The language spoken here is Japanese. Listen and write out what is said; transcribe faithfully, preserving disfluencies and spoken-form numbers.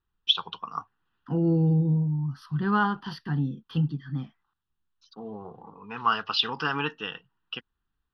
したことかな。おー、それは確かに転機だね。そうね。まあやっぱ仕事辞めるって結